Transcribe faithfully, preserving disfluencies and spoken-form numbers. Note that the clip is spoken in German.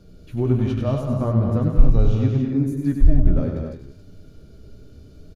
Ich wurde die Straßenbahn mitsamt Passagieren ins Depot geleitet.